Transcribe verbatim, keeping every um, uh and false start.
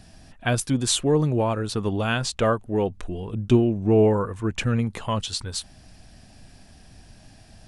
As through the swirling waters of the last dark whirlpool, a dull roar of returning consciousness